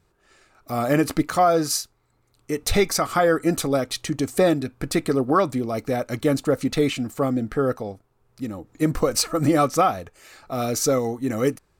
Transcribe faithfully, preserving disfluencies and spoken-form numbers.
Uh, and it's because it takes a higher intellect to defend a particular worldview like that against refutation from empirical, you know, inputs from the outside. Uh, so, you know, it